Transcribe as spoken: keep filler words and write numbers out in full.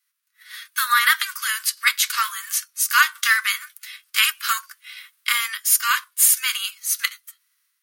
The lineup includes Rich Collins, Scott Durbin, Dave Polk, and Scott "Smitty" Smith.